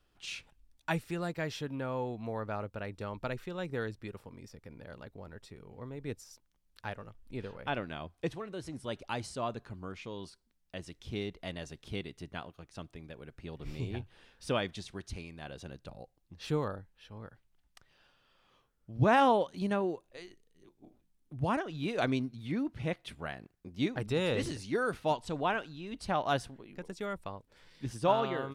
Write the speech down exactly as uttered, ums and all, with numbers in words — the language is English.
I feel like I should know more about it, but I don't. But I feel like there is beautiful music in there, like one or two. Or maybe it's, I don't know. Either way. I don't know. It's one of those things, like, I saw the commercials as a kid, and as a kid, it did not look like something that would appeal to me. Yeah. So I've just retained that as an adult. Sure, sure. Well, you know, why don't you, I mean, you picked Rent. You, I did. This is your fault. So why don't you tell us? Because it's your fault. This is all um, your